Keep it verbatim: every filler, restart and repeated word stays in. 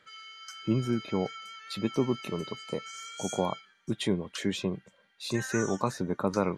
ヒンズー教、チベット仏教にとって、ここは宇宙の中心、神聖を犯すべからざる